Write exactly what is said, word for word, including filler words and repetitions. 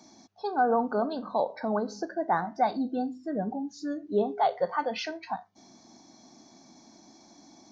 天鹅绒革命后成为斯柯达在一边私人公司，也改革它的生产。